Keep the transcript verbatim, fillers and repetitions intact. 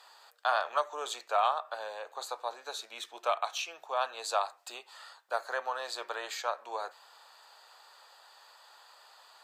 Eh, una curiosità, eh, questa partita si disputa a cinque anni esatti da Cremonese Brescia due a